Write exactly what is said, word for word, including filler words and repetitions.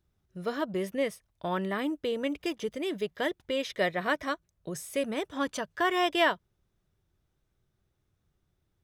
वह business online payment के जितने विकल्प पेश कर रहा था उससे मैं भौंचक्का रह गया।